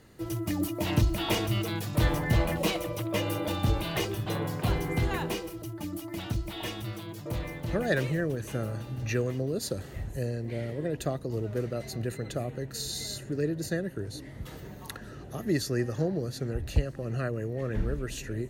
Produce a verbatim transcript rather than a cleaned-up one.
All right, I'm here with uh, Joe and Melissa, and uh, we're going to talk a little bit about some different topics related to Santa Cruz. Obviously, the homeless in their camp on Highway one in River Street